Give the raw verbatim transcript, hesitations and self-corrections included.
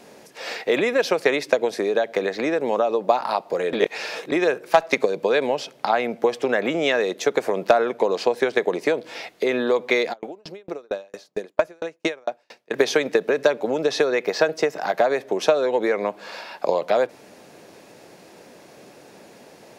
El líder socialista considera que el líder morado va a por él. El líder fáctico de Podemos ha impuesto una línea de choque frontal con los socios de coalición, en lo que algunos miembros de la, del espacio de la izquierda del P S O E interpretan como un deseo de que Sánchez acabe expulsado del gobierno o acabe